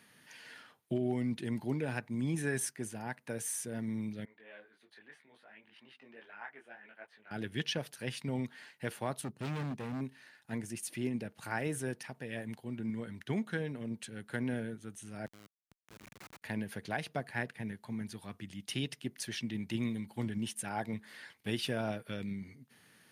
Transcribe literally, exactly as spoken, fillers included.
Und im Grunde hat Mises gesagt, dass ähm, sagen, der Sozialismus eigentlich nicht in der Lage sei, eine rationale Wirtschaftsrechnung hervorzubringen, denn angesichts fehlender Preise tappe er im Grunde nur im Dunkeln und äh, könne sozusagen keine Vergleichbarkeit, keine Kommensurabilität gibt zwischen den Dingen, im Grunde nicht sagen, welcher ähm,